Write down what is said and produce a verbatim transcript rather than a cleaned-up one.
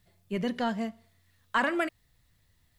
எதற்காக? அரண்மனை